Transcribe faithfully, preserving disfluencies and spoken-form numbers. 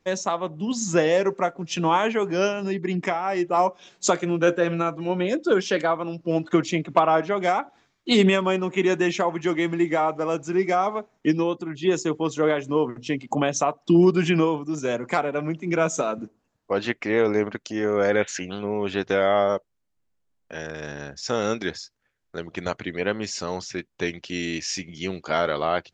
começava do zero para continuar jogando e brincar e tal. Só que num determinado momento eu chegava num ponto que eu tinha que parar de jogar e minha mãe não queria deixar o videogame ligado, ela desligava, e no outro dia, se eu fosse jogar de novo, eu tinha que começar tudo de novo do zero. Cara, era muito engraçado. Pode crer, eu lembro que eu era assim no G T A é, San Andreas. Lembro que na primeira missão você tem que seguir um cara lá que